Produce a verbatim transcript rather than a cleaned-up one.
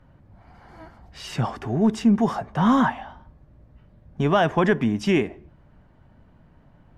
小毒进步很大呀！你外婆这笔记